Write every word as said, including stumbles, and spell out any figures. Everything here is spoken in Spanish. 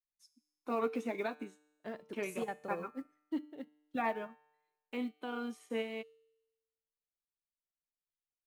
todo lo que sea gratis. Ah, tú que sí a todo. Claro. Entonces,